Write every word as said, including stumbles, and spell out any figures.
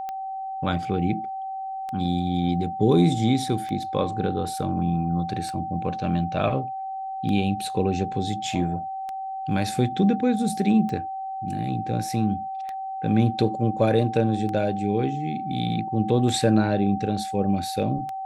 lá em Floripa. E depois disso eu fiz pós-graduação em nutrição comportamental e em psicologia positiva. Mas foi tudo depois dos trinta, né? Então, assim, também estou com quarenta anos de idade hoje e com todo o cenário em transformação.